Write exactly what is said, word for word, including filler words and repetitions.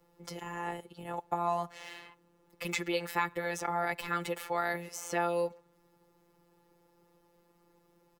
uh, you know, all contributing factors are accounted for. So